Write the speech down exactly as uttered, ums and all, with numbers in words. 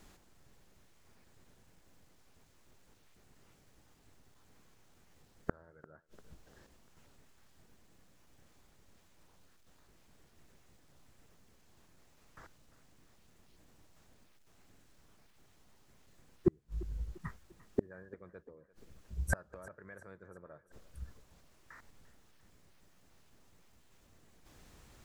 Ah, es verdad. Sí, ya te conté todo. O sea, toda la primera, segunda y tercera temporada.